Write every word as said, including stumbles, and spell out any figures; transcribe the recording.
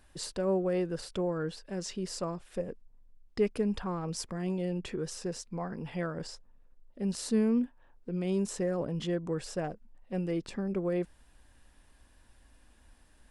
stow away the stores as he saw fit. Dick and Tom sprang in to assist Martin Harris, and soon the mainsail and jib were set, and they turned away